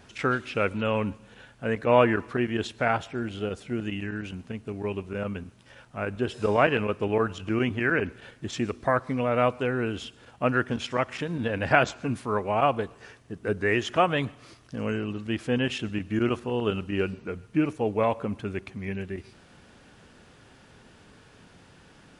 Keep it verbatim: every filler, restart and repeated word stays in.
church. I've known, I think, all your previous pastors uh, through the years and think the world of them. And I just delight in what the Lord's doing here. And you see the parking lot out there is under construction, and it has been for a while, but it, the day's coming. And when it'll be finished, it'll be beautiful, and it'll be a, a beautiful welcome to the community.